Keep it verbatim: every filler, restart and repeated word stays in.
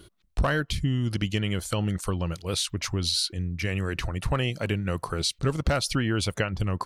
Prior to the beginning of filming for Limitless, which was in January twenty twenty, I didn't know Chris. But over the past three years, I've gotten to know